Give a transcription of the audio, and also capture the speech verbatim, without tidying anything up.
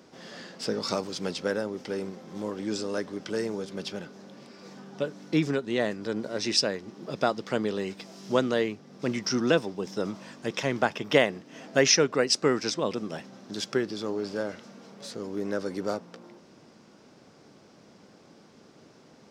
Second half was much better. We play more using like we play was much better. But even at the end, and as you say about the Premier League, when they when you drew level with them, they came back again. They showed great spirit as well, didn't they? The spirit is always there, so we never give up.